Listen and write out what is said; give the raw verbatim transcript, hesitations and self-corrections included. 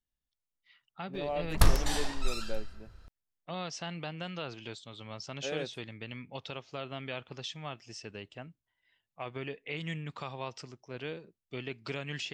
Abi Ne vardı ki onu evet. bile bilmiyorum belki de. Aa, sen benden de az biliyorsun o zaman. Sana şöyle Evet. söyleyeyim. Benim o taraflardan bir arkadaşım vardı lisedeyken. Abi böyle en ünlü kahvaltılıkları böyle granül